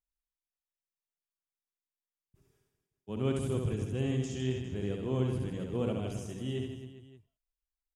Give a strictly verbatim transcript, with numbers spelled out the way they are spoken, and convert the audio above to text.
Boa noite, senhor presidente, vereadores, vereadora Marceli.